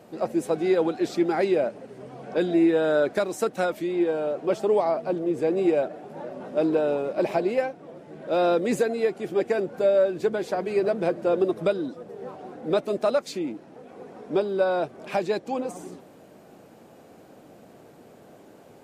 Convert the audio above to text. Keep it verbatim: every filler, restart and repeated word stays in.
الاقتصادية والاجتماعية اللي كرستها في مشروع الميزانية الحالية. ميزانية كيف ما كانت الجبهة الشعبية نبهت من قبل ما تنطلقش من حاجات تونس